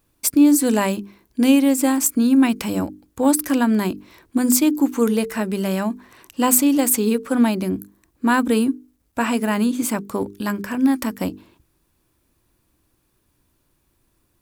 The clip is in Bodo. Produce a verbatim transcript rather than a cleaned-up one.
स्नि जुलाइ नैरोजा स्नि मायथाइयाव पस्ट खालामनाय मोनसे गुफुर लेखा बिलाइयाव लासै लासैयै फोरमायदों माब्रै बाहायग्रानि हिसाबखौ लांखारनो थाखाय